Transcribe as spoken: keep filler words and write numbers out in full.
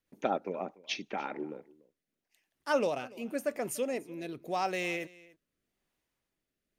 a citarlo? Allora, in questa canzone nel quale